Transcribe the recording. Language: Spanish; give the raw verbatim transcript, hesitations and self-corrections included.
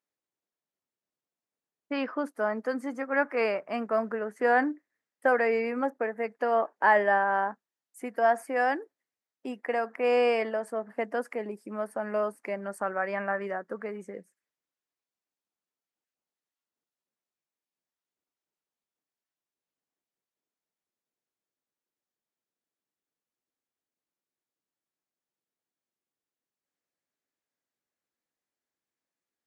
Sí, justo. Entonces yo creo que en conclusión sobrevivimos perfecto a la situación y creo que los objetos que elegimos son los que nos salvarían la vida. ¿Tú qué dices?